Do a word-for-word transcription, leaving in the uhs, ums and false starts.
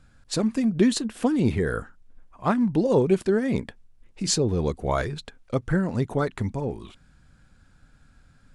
"Something deuced funny here. I'm blowed if there ain't," he soliloquized, apparently quite composed.